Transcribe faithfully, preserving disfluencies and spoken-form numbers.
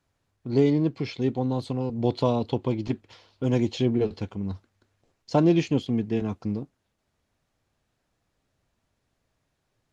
Lane'ini pushlayıp ondan sonra bota, topa gidip öne geçirebiliyor takımını. Sen ne düşünüyorsun mid lane hakkında?